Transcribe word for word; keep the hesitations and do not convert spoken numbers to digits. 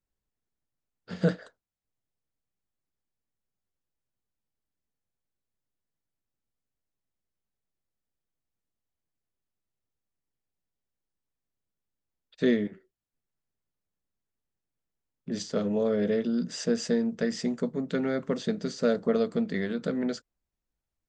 Sí, listo, vamos a ver, el sesenta y cinco punto nueve por ciento está de acuerdo contigo, yo también